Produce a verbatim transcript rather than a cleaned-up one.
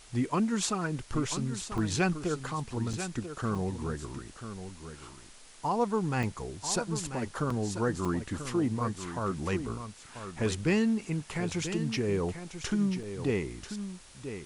The undersigned persons the undersigned present persons their compliments present to their Colonel compliments Gregory. To Colonel Gregory. Oliver Mankell, Oliver sentenced Mankell, by Colonel Gregory to Colonel three months Gregory hard labor, months hard has labor, been in Canterstone Jail, in Canterstone two, jail days. two days.